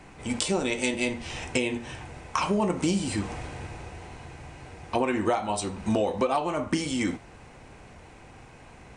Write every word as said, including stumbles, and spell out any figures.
You killing it, and and and I want to be you. I want to be Rap Monster more, but I want to be you.